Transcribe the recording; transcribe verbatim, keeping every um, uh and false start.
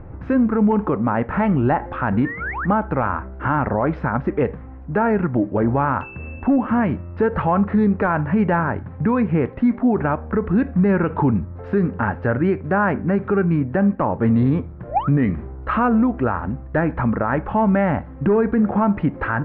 ซึ่งประมวลกฎหมายแพ่งและพาณิชย์มาตราห้าร้อยสามสิบเอ็ดได้ระบุไว้ว่าผู้ให้จะถอนคืนการให้ได้ด้วยเหตุที่ผู้รับประพฤติเนรคุณซึ่งอาจจะเรียกได้ในกรณีดังต่อไปนี้ หนึ่ง. ถ้าลูกหลานได้ทำร้ายพ่อแม่โดยเป็นความผิดฐาน